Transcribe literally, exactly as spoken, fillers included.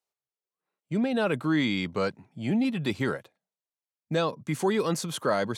You may not agree, but you needed to hear it. Now, before you unsubscribe or